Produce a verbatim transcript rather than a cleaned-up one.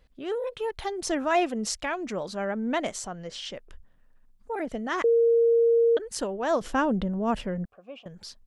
You and your ten surviving scoundrels are a menace on this ship. More than that, none so well found in water and provisions.